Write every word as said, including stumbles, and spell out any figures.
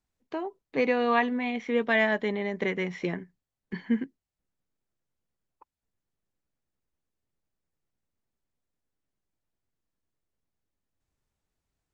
to- pero igual me sirve para tener entretención.